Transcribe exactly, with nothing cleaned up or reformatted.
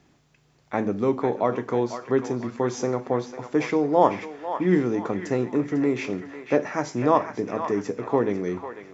And the local articles written before Singapore's official launch usually contain information that has not been updated accordingly.